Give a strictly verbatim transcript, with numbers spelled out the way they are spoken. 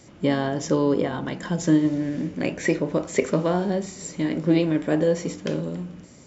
ya so ya my cousin like six of us six of us ya including my brother sister